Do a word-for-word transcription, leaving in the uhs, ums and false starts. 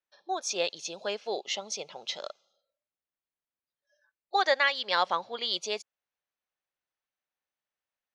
目前已经恢复双线通车。莫德纳疫苗防护力接